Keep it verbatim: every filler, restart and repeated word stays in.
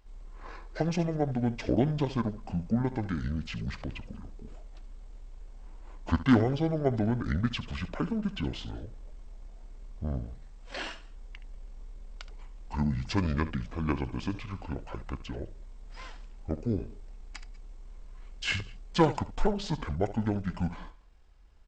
황선홍 감독은 저런 자세로 그 골랐던 게 A매치 오십 번째 골이었고, 그때 황선홍 감독은 A매치 구십팔 경기 뛰었어요. 음. 그리고 이천이 년 때 이탈리아전 때 센츄리크 역할했죠. 그리고 진짜 그 프랑스 덴마크 경기 그